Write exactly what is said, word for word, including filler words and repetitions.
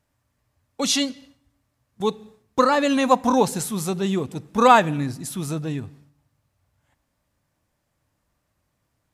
Очень вот правильный вопрос Иисус задает. Вот правильный Иисус задает.